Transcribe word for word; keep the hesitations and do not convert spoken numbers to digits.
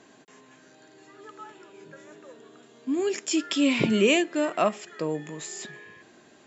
мультики лего автобус